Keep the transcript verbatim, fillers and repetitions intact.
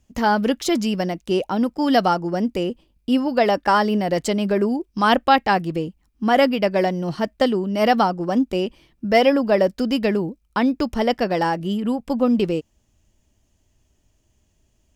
ಥ ವೃಕ್ಷಜೀವನಕ್ಕೆ ಅನುಕೂಲವಾಗುವಂತೆ ಇವುಗಳ ಕಾಲಿನ ರಚನೆಗಳೂ ಮಾರ್ಪಾಟಾಗಿವೆ ಮರಗಿಡಗಳನ್ನು ಹತ್ತಲು ನೆರವಾಗುವಂತೆ ಬೆರಳುಗಳ ತುದಿಗಳು ಅಂಟುಫಲಕಗಳಾಗಿ ರೂಪುಗೊಂಡಿವೆ.